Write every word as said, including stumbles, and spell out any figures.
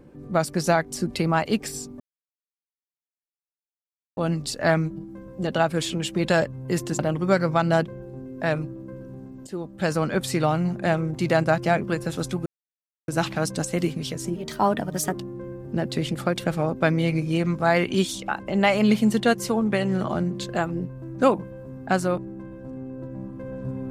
was gesagt zu Thema X. Und ähm, eine Dreiviertelstunde später ist es dann rübergewandert ähm, zu Person Y, ähm, die dann sagt, ja, übrigens, das, was du gesagt hast, das hätte ich mich jetzt nie getraut, aber das hat natürlich einen Volltreffer bei mir gegeben, weil ich in einer ähnlichen Situation bin und ähm, so, also